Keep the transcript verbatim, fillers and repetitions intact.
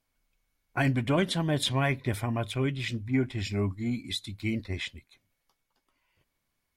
Ein bedeutsamer Zweig der pharmazeutischen Biotechnologie ist die Gentechnik.